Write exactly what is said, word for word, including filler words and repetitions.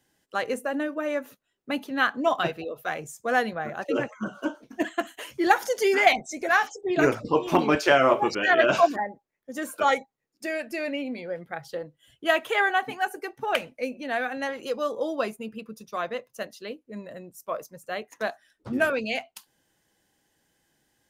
Like, is there no way of making that not over your face? Well, anyway, I think I can... you'll have to do this. You're going to have to be like... Yeah, I'll pump my chair up a bit, yeah. Comment. Just like do, do an emu impression. Yeah, Kieran, I think that's a good point. It, you know, and it will always need people to drive it, potentially, and, and spot its mistakes. But yeah. knowing it,